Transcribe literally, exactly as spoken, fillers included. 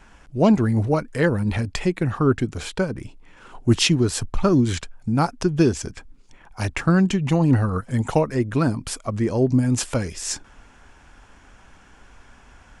Wondering what errand had taken her to the study, which she was supposed not to visit, I turned to join her and caught a glimpse of the old man's face.